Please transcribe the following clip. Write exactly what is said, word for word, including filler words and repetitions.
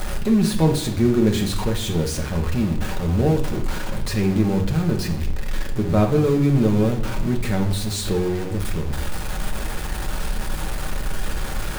In response to Gilgamesh's question as to how he, a mortal, attained immortality, the Babylonian Noah recounts the story of the flood.